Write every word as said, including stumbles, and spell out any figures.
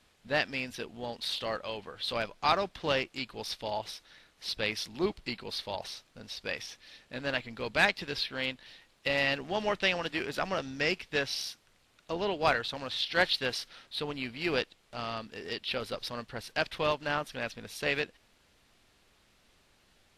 that means it won't start over. So I have autoplay equals false, space, loop equals false, then space. And then I can go back to the screen. And one more thing I want to do is I'm going to make this a little wider. So I'm going to stretch this so when you view it, um, it, it shows up. So I'm going to press F twelve now. It's going to ask me to save it.